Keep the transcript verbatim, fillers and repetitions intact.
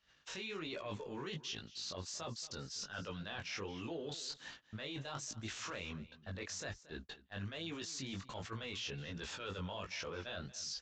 Theory of origins of substance and of natural laws may thus be framed and accepted, and may receive confirmation in the further march of events.